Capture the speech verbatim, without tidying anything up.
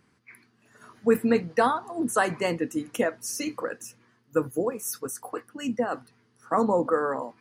With McDonald's identity kept secret, the voice was quickly dubbed Promo Girl.